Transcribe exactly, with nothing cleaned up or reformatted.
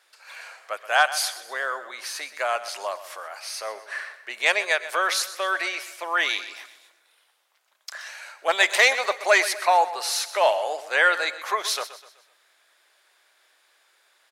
But that's where we see God's love for us. So beginning at verse thirty-three, when they came to the place called the Skull, there they crucified